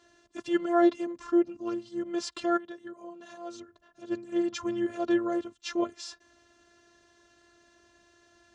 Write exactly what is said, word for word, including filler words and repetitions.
If you married imprudently, you miscarried at your own hazard, at an age when you had a right of choice.